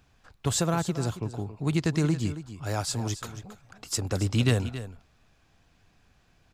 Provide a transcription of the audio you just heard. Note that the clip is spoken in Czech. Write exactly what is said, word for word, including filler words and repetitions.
To se vrátíte za chvilku, uvidíte ty lidi. A já jsem mu říkal, teď jsem tady týden.